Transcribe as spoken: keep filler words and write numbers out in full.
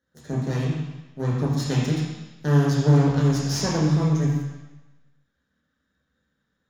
campaign were confiscated, as well as seven hundred